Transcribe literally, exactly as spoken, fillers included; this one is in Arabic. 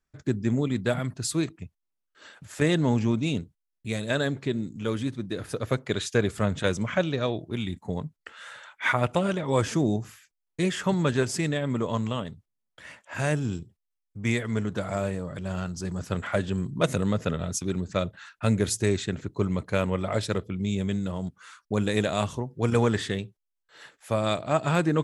تقدموا لي دعم تسويقي؟ فين موجودين؟ يعني أنا يمكن لو جيت بدي أفكر اشتري فرانشايز محلي أو اللي يكون، حطالع وأشوف إيش هم جالسين يعملوا أونلاين. هل بيعملوا دعاية وإعلان زي مثلا حجم مثلا مثلا على سبيل المثال هانجر ستيشن في كل مكان، ولا عشرة في المية منهم، ولا إلى آخره، ولا ولا شيء؟ فهذه